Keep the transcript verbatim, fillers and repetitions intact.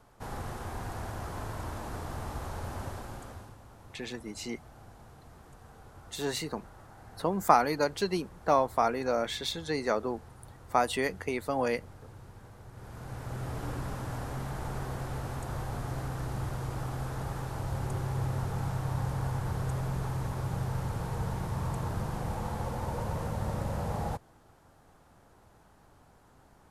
知识体系。知识系统，从法律的制定到法律的实施这一角度，法学可以分为